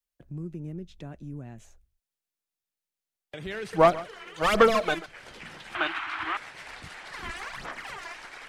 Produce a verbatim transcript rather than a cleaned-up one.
moving image dot U S. And here's Ro- Robert Altman.